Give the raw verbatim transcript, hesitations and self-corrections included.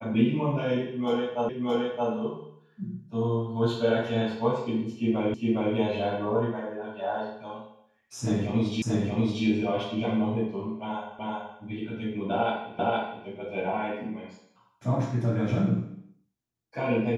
Acabei de mandar ele pro meu orientador, pro meu orientador. Então, vou esperar aqui a resposta, que ele disse que vai, que vai viajar agora e vai ver na viagem. Então, daqui a uns dias, daqui a uns dias eu acho que já me dá um retorno pra, pra ver o que eu tenho que mudar, o que eu tenho que alterar e tudo mais. Pra onde que ele tá viajando? Cara, ele tá